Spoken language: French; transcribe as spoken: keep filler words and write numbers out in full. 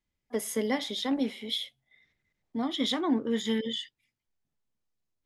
Bah, celle-là, j'ai jamais vu. Non, j'ai jamais en heu, je je